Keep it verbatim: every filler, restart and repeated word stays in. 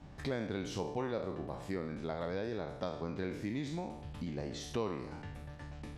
Mezcla entre el sopor y la preocupación, entre la gravedad y el hartazgo, entre el cinismo y la historia.